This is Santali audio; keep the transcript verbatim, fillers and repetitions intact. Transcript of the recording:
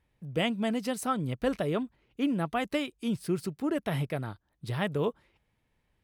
ᱵᱮᱝᱠ ᱢᱮᱱᱮᱡᱟᱨ ᱥᱟᱶ ᱧᱮᱯᱮᱞ ᱛᱟᱭᱚᱢ ᱤᱧ ᱱᱟᱯᱟᱭᱛᱮ ᱤᱧ ᱥᱩᱨᱥᱩᱯᱩᱨᱮ ᱛᱟᱦᱮᱸ ᱠᱟᱱᱟ ᱡᱟᱦᱟᱸᱭ ᱫᱚ